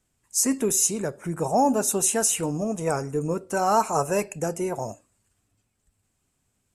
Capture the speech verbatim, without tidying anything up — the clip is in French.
C'est aussi la plus grande association mondiale de motards avec d'adhérents.